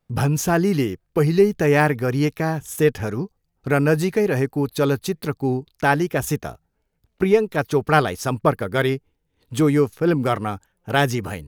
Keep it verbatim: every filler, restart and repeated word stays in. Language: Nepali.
भन्सालीले पहिल्यै तयार गरिएका सेटहरू र नजिकै रहेको चलचित्रको तालिकासित प्रियङ्का चोपडालाई सम्पर्क गरे, जो यो फिल्म गर्न राजी भइन्।